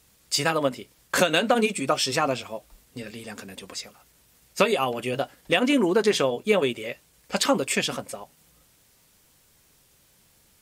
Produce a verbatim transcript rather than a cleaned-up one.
其他的问题，可能当你举到十下的时候，你的力量可能就不行了。所以啊，我觉得梁静茹的这首《燕尾蝶》，她唱的确实很糟。